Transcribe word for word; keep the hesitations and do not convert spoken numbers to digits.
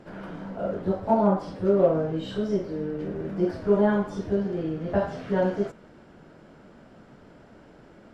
euh, de reprendre un petit peu euh, les choses et d'explorer de, un petit peu les, les particularités.